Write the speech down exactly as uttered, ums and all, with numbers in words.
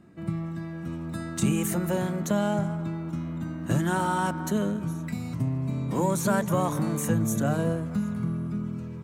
Tief im Winter in der Arktis, wo es seit Wochen finster ist.